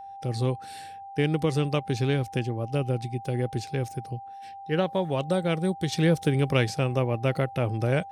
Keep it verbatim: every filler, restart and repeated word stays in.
ਸੱਤਰ ਸੌ ਤਿੰਨ ਪਰਸੈਂਟ ਤਾਂ ਪਿਛਲੇ ਹਫ਼ਤੇ 'ਚ ਵਾਧਾ ਦਰਜ ਕੀਤਾ ਗਿਆ ਪਿਛਲੇ ਹਫ਼ਤੇ ਤੋਂ। ਜਿਹੜਾ ਆਪਾਂ ਵਾਧਾ ਕਰਦੇ ਉਹ ਪਿਛਲੇ ਹਫ਼ਤੇ ਦੀਆਂ ਪ੍ਰਾਈਸਾਂ ਦਾ ਵਾਧਾ ਘਾਟਾ ਹੁੰਦਾ ਆ।